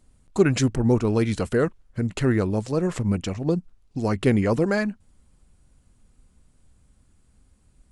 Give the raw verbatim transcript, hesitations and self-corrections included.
Couldn't you promote a lady's affair and carry a love letter from a gentleman like any other man?